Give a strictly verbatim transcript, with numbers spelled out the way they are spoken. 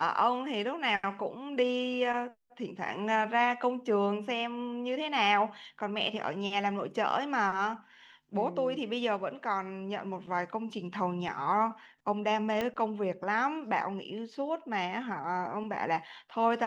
Ờ, ông thì lúc nào cũng đi ờ, thỉnh thoảng ờ, ra công trường xem như thế nào. Còn mẹ thì ở nhà làm nội trợ ấy mà. Bố tôi Ừ. thì bây giờ vẫn còn nhận một vài công trình thầu nhỏ. Ông đam mê với công việc lắm. Bảo nghỉ suốt mà họ ông bảo là thôi